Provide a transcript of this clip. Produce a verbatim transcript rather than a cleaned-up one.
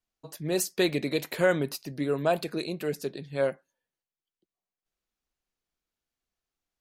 Miss Piggy to get Kermit to be romantically interested in her.